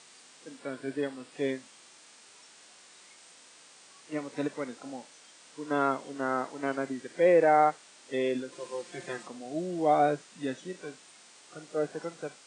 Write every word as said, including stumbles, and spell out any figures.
Entonces digamos que digamos que le pones como una, una, una nariz de pera, eh, los ojos que sean como uvas y así. Entonces con todo este concepto